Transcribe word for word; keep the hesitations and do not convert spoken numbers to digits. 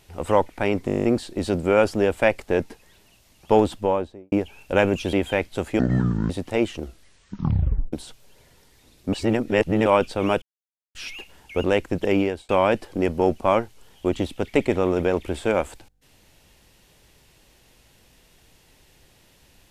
of rock paintings is adversely affected both by the ravaging effects of human visitation. Minerals are much but elected a site near Bhopal, which is particularly well preserved.